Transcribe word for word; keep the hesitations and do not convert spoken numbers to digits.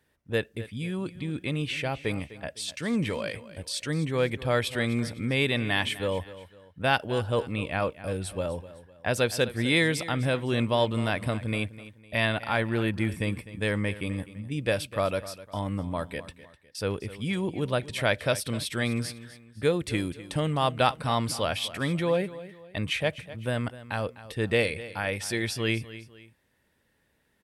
that if you do any shopping at Stringjoy, at Stringjoy Guitar Strings made in Nashville, that will help me out as well. As I've said for years, I'm heavily involved in that company, and I really do think they're making the best products on the market. So if you would like to try custom strings, go to tonemob.com slash stringjoy and check them out today. I seriously...